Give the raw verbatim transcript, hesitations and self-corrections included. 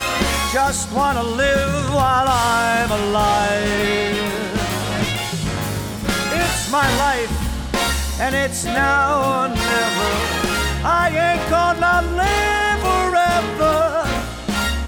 Just wanna live while I'm alive. It's my life, and it's now or never. I ain't gonna live forever.